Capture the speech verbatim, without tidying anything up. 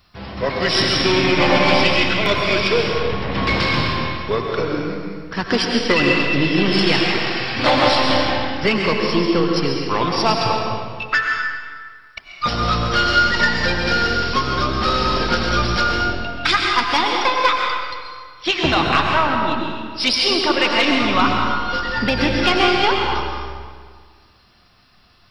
隠し層の話に科学の勝負。わかる？隠し層に水の視野。全国浸透中。from Sato。皮膚の赤鬼、湿疹かぶれかゆみには別つかないよ。